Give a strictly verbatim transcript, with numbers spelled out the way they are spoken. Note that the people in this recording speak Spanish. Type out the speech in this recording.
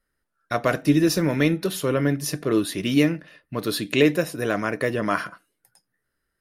A partir de ese momento solamente se producirían motocicletas de la marca Yamaha.